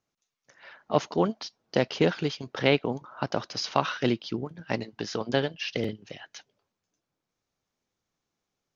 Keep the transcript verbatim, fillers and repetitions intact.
Aufgrund der kirchlichen Prägung hat auch das Fach Religion einen besonderen Stellenwert.